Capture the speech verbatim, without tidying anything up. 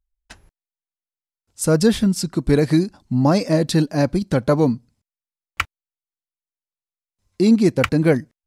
சஜஷன்ஸுக்கு பிறகு my Airtel ஆப்பை தட்டவும். இங்கே தட்டுங்கள்.